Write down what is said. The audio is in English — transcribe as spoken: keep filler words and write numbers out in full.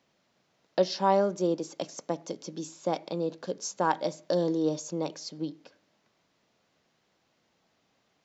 A trial date is expected to be set and IT could start as early as next week